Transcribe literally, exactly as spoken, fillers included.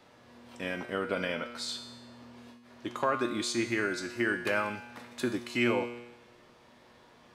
and aerodynamics. The card that you see here is adhered down to the keel